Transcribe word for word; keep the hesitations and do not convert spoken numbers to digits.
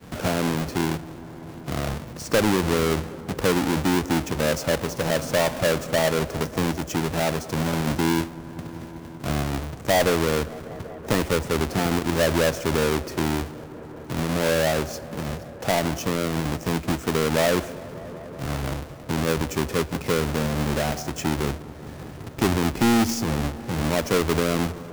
time into uh, study your word. We pray that you would be with each of us. Help us to have soft hearts, Father, to the things that you would have us to know and do. Um, Father, we're thankful for the time that we had yesterday to memorialize uh, Todd and Sharon, and we thank you for their life. Uh, we know that you're taking care of them, and we'd ask that you would give them peace and, and watch over them.